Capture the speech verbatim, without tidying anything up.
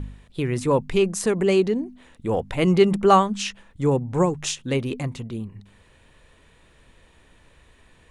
Here is your pig, Sir Blaydon, your pendant, Blanche, your brooch, Lady Enterdean.